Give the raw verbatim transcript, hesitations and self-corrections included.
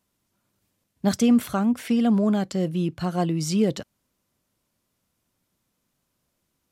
Nachdem Frank viele Monate wie paralysiert